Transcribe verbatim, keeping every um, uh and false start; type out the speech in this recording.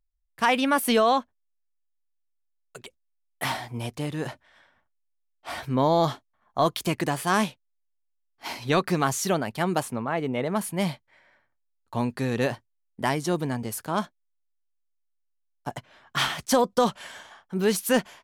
帰りますよ。寝てる。もう起きてください。よく真っ白なキャンバスの前で寝れますね。コンクール大丈夫なんですか？あ、ちょっと部室